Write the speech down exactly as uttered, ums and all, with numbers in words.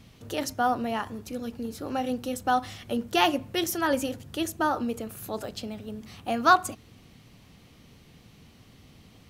Kerstbal, maar ja, natuurlijk niet zomaar een kerstbal. Een kei gepersonaliseerde kerstbal met een fotootje erin. En wat